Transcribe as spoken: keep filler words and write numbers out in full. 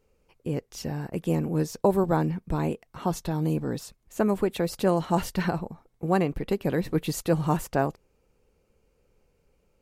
It, uh, again, was overrun by hostile neighbors, some of which are still hostile, one in particular, which is still hostile.